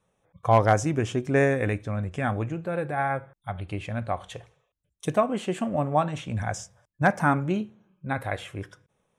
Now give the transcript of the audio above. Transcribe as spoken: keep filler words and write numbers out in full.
کاغذی به شکل الکترونیکی هم وجود داره در اپلیکیشن طاقچه. کتاب ششم عنوانش این هست: نه تنبیه نه تشویق.